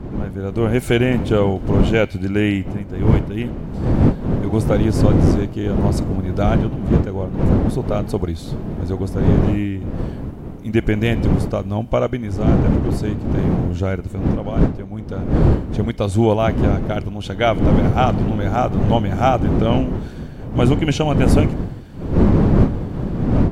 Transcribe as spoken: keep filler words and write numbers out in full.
Mas, vereador, referente ao projeto de lei trinta e oito aí, eu gostaria só de dizer que a nossa comunidade, eu não vi até agora, não foi consultado sobre isso, mas eu gostaria de, independente do resultado, não parabenizar, até porque eu sei que tem, o Jair está fazendo um trabalho, tem muita, tinha muitas ruas lá que a carta não chegava, estava errado, o nome errado, o nome errado, então, mas o que me chama a atenção é que